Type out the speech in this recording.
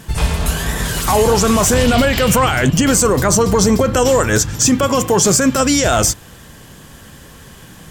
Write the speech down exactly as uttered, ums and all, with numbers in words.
Ahorros de almacén en American Fry. Lléveselo a casa hoy por cincuenta dólares, sin pagos por sesenta días.